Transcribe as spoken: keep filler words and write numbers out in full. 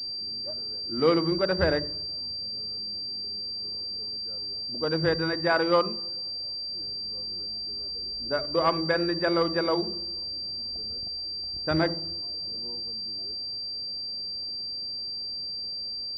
loolu bu ñu ko defee rek bu ko defee dana jaar yoon da du am benn jalaw jalaw te nag